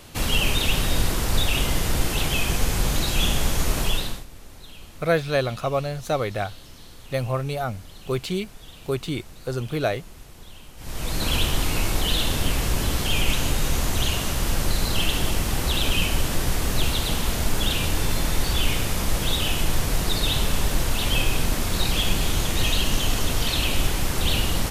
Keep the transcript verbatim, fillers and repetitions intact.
रायज्लायलांखाबानो जाबाय दा। लेंहरनि आं, गयथि, गयथि, ओजों फैलाय।